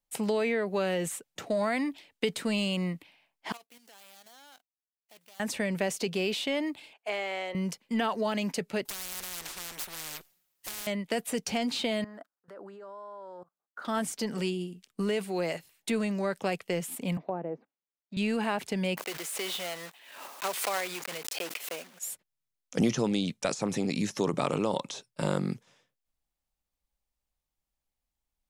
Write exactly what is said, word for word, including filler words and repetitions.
lawyer was torn between helping Diana advance her investigation and not wanting to put Diana in harm's way. And that's a tension that we all constantly live with doing work like this in Juarez. You have to make the decision, how far are you going to take things? And you told me that's something that you've thought about a lot. Um,